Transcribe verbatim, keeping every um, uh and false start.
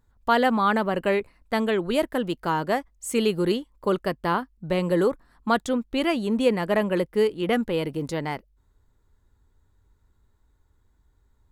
பல மாணவர்கள் தங்கள் உயர்கல்விக்காக சிலிகுரி, கொல்கத்தா, பெங்களூர் மற்றும் பிற இந்திய நகரங்களுக்கு இடம்பெயர்கின்றனர்.